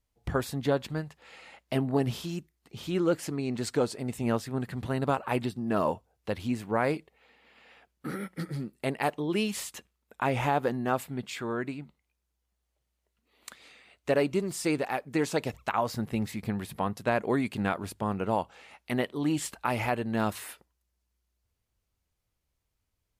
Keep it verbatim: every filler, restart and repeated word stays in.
person judgment. And when he he looks at me and just goes, anything else you want to complain about? I just know that he's right. And at least I have enough maturity that I didn't say that there's like a thousand things you can respond to that, or you cannot respond at all. And at least I had enough